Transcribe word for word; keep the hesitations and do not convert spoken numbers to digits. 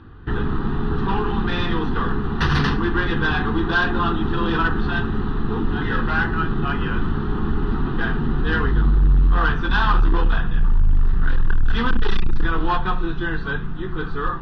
Total manual start. We bring it back. Are we back on utility one hundred percent? Nope. No, you're back on, not yet. Okay, there we go. Alright, so now it's a roll back down. Right. Human beings are going to walk up to the turn and say, you could, sir.